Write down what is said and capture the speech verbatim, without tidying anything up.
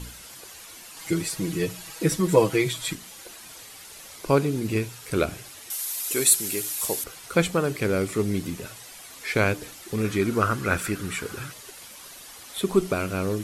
جویس میگه اسم واقعیش چی؟ پالین میگه کلایو. جویس میگه خب کاش منم کلایو رو میدیدم. شاید اون و جری با هم رفیق میشدن. سکوت برقرار